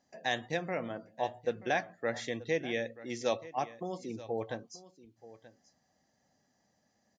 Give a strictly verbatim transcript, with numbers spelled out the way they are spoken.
and temperament of the Black Russian Terrier is of utmost importance.